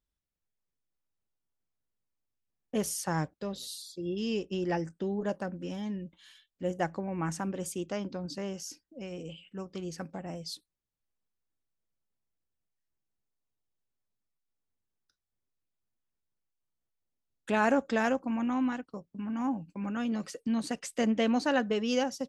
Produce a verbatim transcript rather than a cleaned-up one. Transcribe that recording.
Exacto, sí, y la altura también les da como más hambrecita, entonces eh, lo utilizan para eso. Claro, claro, cómo no, Marco, cómo no, cómo no, y nos, nos extendemos a las bebidas